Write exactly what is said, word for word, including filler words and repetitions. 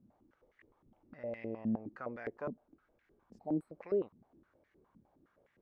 and come back up, it's going for clean.